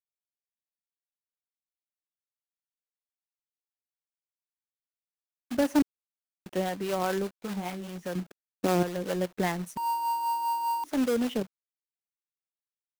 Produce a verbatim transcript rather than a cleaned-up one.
बस हम तो हैं अभी, और लोग तो हैं नहीं, सब अलग अलग प्लान्स हम दोनों चल